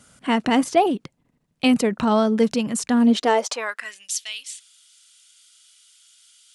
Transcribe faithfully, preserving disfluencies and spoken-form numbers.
Half past eight, answered Paula, lifting astonished eyes to her cousin's face.